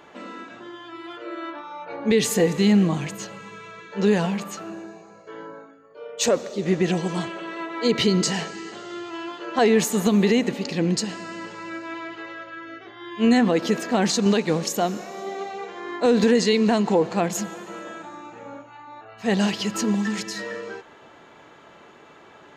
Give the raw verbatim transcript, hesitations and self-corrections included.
Bir sevdiğin vardı. Duyardı. Çöp gibi biri olan. İpince. Hayırsızın biriydi fikrimce. Ne vakit karşımda görsem öldüreceğimden korkardım. Felaketim olurdu.